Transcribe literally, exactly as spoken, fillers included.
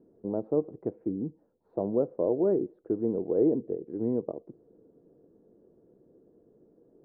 myself at a cafe somewhere far away, scribbling away and daydreaming about the